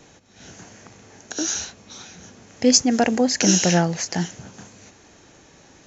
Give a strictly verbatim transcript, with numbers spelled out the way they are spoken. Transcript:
песня барбоскины пожалуйста